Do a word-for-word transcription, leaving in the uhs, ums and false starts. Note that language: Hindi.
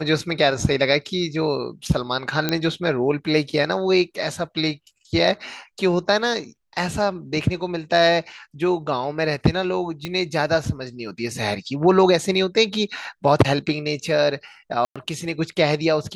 मुझे उसमें क्या सही लगा कि जो सलमान खान ने जो उसमें रोल प्ले किया है ना, वो एक ऐसा प्ले किया है कि होता है ना, ऐसा देखने को मिलता है। जो गांव में रहते हैं ना लोग, जिन्हें ज्यादा समझ नहीं होती है शहर की, वो लोग ऐसे नहीं होते कि बहुत हेल्पिंग नेचर, और किसी ने कुछ कह दिया उसकी